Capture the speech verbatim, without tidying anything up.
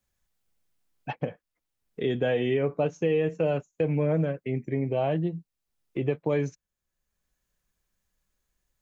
E daí eu passei essa semana em Trindade e depois